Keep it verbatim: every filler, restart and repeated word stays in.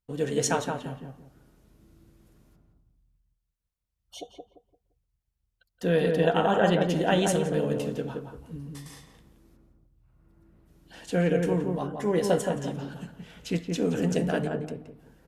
我就直接下去了。对对，而而且你直接按一层是没有问题的，对吧？嗯，就是这个侏儒嘛，侏儒也算残疾吧？其实就很简单的一个点。